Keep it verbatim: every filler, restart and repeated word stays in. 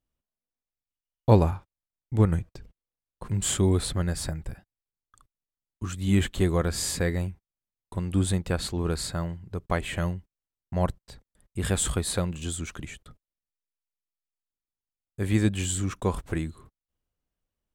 Olá, boa noite. Começou a Semana Santa. Os dias que agora se seguem conduzem-te à celebração da paixão, morte e ressurreição de Jesus Cristo. A vida de Jesus corre perigo.